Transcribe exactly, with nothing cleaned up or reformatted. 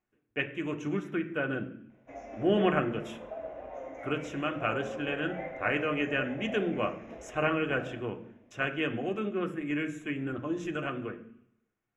뺏기고 죽을 수도 있다는 모험을 한 거죠. 그렇지만 바르실레는 다윗 왕에 대한 믿음과 사랑을 가지고 자기의 모든 것을 이룰 수 있는 헌신을 한 거예요.